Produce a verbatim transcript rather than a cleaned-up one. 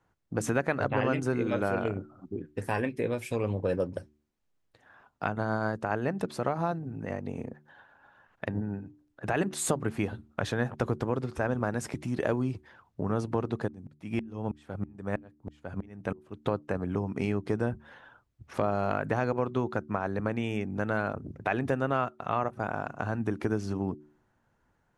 بس ده كان قبل ما اتعلمت ايه بقى انزل. في شغل اتعلمت ايه بقى في شغل الموبايلات ده؟ انا اتعلمت بصراحة إن يعني ان اتعلمت الصبر فيها، عشان انت كنت برضو بتتعامل مع ناس كتير قوي، وناس برضو كانت بتيجي اللي هم مش فاهمين دماغك، مش فاهمين انت المفروض تقعد تعمل لهم ايه وكده. فدي حاجة برضو كانت معلماني ان انا اتعلمت ان انا اعرف أ- اهندل كده الزبون.